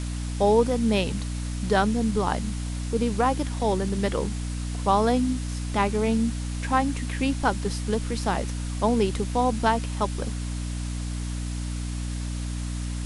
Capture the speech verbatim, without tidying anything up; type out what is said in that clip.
old and maimed, dumb and blind, with a ragged hole in the middle, crawling, staggering, trying to creep up the slippery sides, only to fall back helpless.